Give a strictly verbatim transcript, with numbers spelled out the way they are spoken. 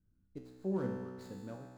"It's foreign work," said Melick.